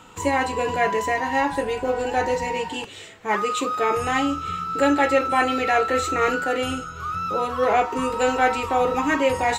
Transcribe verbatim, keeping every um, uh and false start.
से आज गंगा दशहरा है। आप सभी को गंगा दशहरे की हार्दिक शुभकामनाएं। गंगा जल पानी में डालकर स्नान करें और आप गंगा जी का और महादेव का